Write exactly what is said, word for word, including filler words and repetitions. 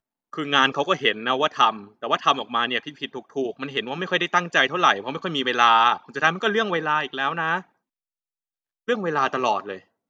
คืองานเขาก็เห็นนะว่าทำแต่ว่าทำออกมาเนี่ยผิดๆถูกๆมันเห็นว่าไม่ค่อยได้ตั้งใจเท่าไรเพราะไม่ค่อยมีเวลาสุดท้ายมันก็เรื่องเวลาอีกแล้วนะเรื่องเวลาตลอดเลย